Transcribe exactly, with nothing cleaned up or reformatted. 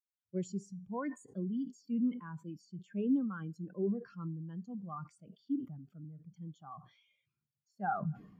where she supports elite student athletes to train their minds and overcome the mental blocks that keep them from their potential. So,